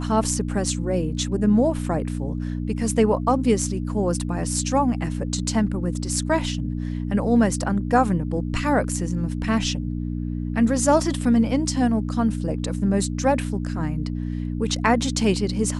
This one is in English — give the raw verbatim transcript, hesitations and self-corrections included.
half-suppressed rage were the more frightful because they were obviously caused by a strong effort to temper with discretion an almost ungovernable paroxysm of passion, and resulted from an internal conflict of the most dreadful kind, which agitated his